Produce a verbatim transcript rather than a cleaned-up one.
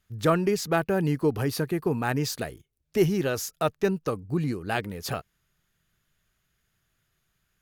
जन्डिसबाट निको भइसकेको मानिसलाई त्यही रस अत्यन्त गुलियो लाग्नेछ।